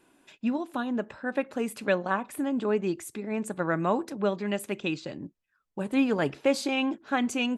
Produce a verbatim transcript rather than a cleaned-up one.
You will find the perfect place to relax and enjoy the experience of a remote wilderness vacation. Whether you like fishing, hunting,